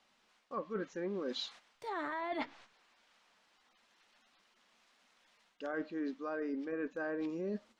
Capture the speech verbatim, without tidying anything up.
Oh, good, it's in English. Dad! Goku's bloody meditating here.